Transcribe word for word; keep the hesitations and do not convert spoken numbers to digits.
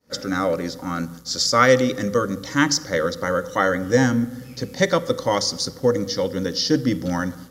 externalities on society and burden taxpayers by requiring them to pick up the costs of supporting children that should be born